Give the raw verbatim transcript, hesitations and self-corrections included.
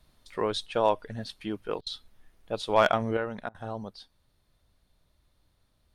Destroys chalk in his pupils. That's why I'm wearing a helmet.